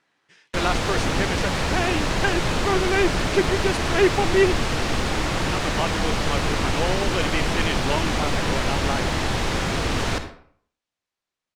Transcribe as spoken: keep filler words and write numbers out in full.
The last person came and said, hey, hey, Brother Nate, can you just pray for me? And the body was my room, and all that had been finished long time ago, and I'm like,